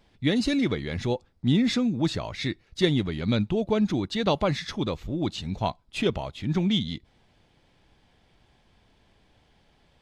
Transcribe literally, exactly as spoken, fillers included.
原先立委员说，民生无小事，建议委员们多关注街道办事处的服务情况，确保群众利益。